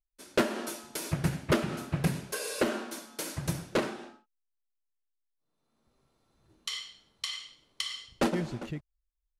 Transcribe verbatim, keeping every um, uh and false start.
Here's a kick.